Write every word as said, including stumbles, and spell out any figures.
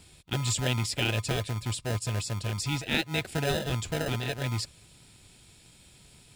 I'm just Randy Scott. I talk to him through SportsCenter sometimes. He's at Nick Friedel on Twitter. I'm at Randy Scott.